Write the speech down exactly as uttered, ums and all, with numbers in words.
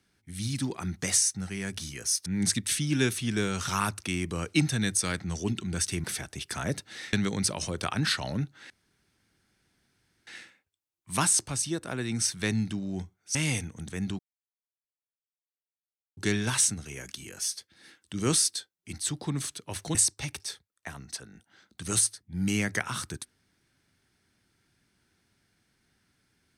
wie du am besten reagierst. Es gibt viele, viele Ratgeber, Internetseiten rund um das Thema Fertigkeit, wenn wir uns auch heute anschauen. Was passiert allerdings, wenn du säen und wenn du gelassen reagierst? Du wirst in Zukunft aufgrund Respekt ernten. Du wirst mehr geachtet